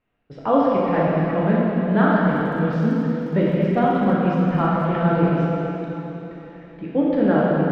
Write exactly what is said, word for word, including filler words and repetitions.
das ausgeteilt bekommen und nachdenken müssen, welches Datum an diesem Tag gerade ist. Die Unterlagen